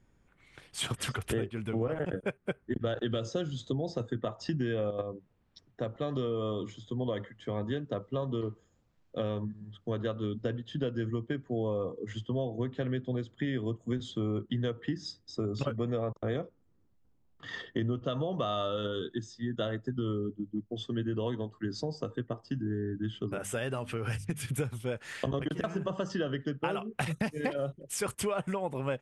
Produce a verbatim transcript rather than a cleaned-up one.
Surtout quand t'as la Et gueule de bois. ouais, et bah, et bah ça justement, ça fait partie des. Euh, t'as plein de justement dans la culture indienne, t'as plein de euh, ce qu'on va dire de d'habitudes à développer pour euh, justement recalmer ton esprit et retrouver ce inner peace, ce, ce Ouais. bonheur intérieur. Et notamment, bah, euh, essayer d'arrêter de, de, de consommer des drogues dans tous les sens, ça fait partie des, des choses. Ça, ça aide un peu, ouais, tout à fait. En Ok. Angleterre, c'est pas facile avec les Alors, thugs. Et, euh, surtout à Londres,